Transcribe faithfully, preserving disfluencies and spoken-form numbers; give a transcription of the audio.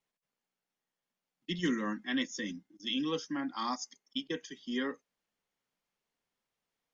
“Did you learn anything?” the Englishman asked, eager to hear.